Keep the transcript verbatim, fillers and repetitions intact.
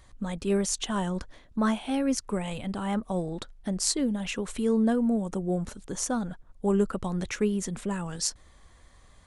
My dearest child, my hair is grey and I am old, and soon I shall feel no more the warmth of the sun, or look upon the trees and flowers.